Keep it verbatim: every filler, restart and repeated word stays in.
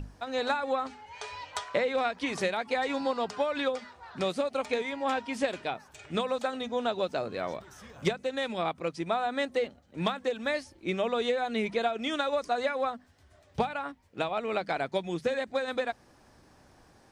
El agua, ellos aquí, ¿será que hay un monopolio? Nosotros que vivimos aquí cerca, no nos dan ninguna gota de agua. Ya tenemos aproximadamente más del mes y no lo llega ni siquiera ni una gota de agua para lavarlo la cara. Como ustedes pueden ver